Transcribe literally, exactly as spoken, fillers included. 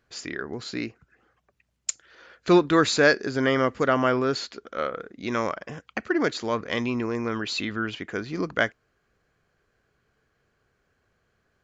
Seer. We'll see. Philip Dorsett is a name I put on my list. Uh, you know, I, I pretty much love any New England receivers because you look back